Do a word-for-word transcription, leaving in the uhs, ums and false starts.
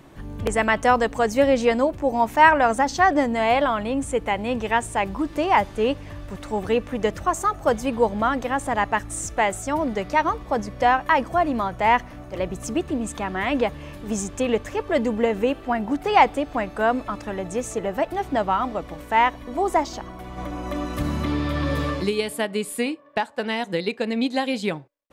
Les amateurs de produits régionaux pourront faire leurs achats de Noël en ligne cette année grâce à Goûter à thé. Vous trouverez plus de trois cents produits gourmands grâce à la participation de quarante producteurs agroalimentaires de l'Abitibi-Témiscamingue. Visitez le w w w point goûter à thé point com entre le dix et le vingt-neuf novembre pour faire vos achats. Les S A D C, partenaires de l'économie de la région.